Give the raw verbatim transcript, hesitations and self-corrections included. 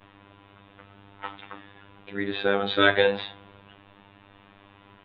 Three to seven seconds.